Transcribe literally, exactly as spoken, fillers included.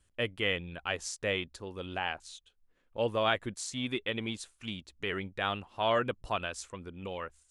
Again I stayed till the last, although I could see the enemy's fleet bearing down hard upon us from the north.